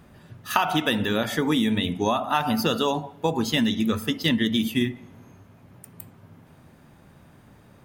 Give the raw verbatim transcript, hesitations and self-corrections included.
哈皮本德是位于美国阿肯色州波普县的一个非建制地区。